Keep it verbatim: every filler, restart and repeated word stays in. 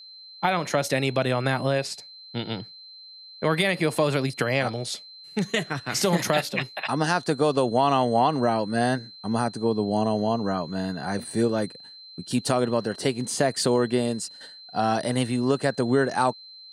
I don't trust anybody on that list. Mm-mm. Organic U F Os, or at least they're animals. I still don't trust them. I'm gonna have to go the one-on-one route, man. I'm gonna have to go the one-on-one route, man. I feel like we keep talking about they're taking sex organs, uh, and if you look at the weird alcohol.